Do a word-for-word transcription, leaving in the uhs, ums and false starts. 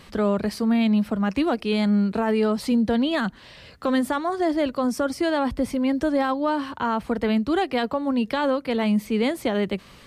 Nuestro resumen informativo aquí en Radio Sintonía. Comenzamos desde el Consorcio de Abastecimiento de Aguas a Fuerteventura, que ha comunicado que la incidencia detectada